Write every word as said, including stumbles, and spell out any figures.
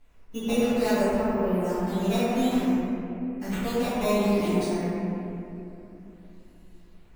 He didn't grab the property well, and he let me. I think I barely answered.